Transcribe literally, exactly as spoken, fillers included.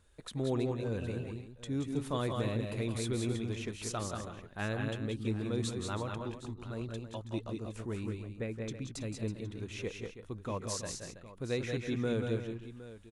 Next morning early, two of the five men came swimming to the ship's side, and, making the most lamentable complaint of the other three, begged to be taken into the ship, for God's sake, for they should be murdered.